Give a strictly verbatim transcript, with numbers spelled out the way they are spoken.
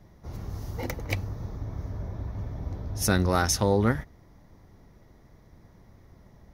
Sunglass holder.